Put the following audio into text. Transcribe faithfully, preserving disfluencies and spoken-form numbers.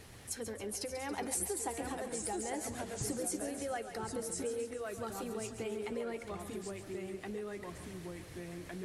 for their Instagram, and this is the second time that they've done this. So basically, they like got this big, fluffy white thing, and they like fluffy white thing, and they like fluffy white thing, and